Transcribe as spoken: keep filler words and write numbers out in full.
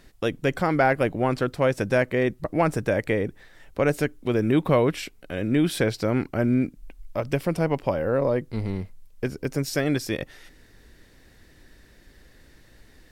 like they come back like once or twice a decade, once a decade, but it's a, with a new coach, a new system, and a different type of player. Like mm-hmm. it's it's insane to see.